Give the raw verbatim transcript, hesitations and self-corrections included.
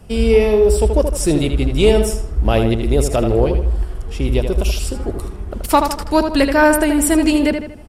E socot că sunt independenți, mai independenți ca noi și de atât și se bucură. Faptul că pot pleca, asta e un semn de independență.